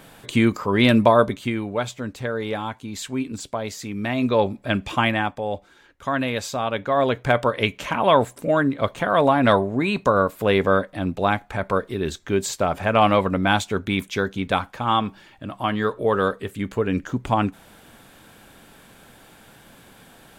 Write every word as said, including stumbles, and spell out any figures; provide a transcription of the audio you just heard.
Korean barbecue, Western teriyaki, sweet and spicy, mango and pineapple, carne asada, garlic pepper, a California, a Carolina Reaper flavor, and black pepper. It is good stuff. Head on over to master beef jerky dot com, and on your order, if you put in coupon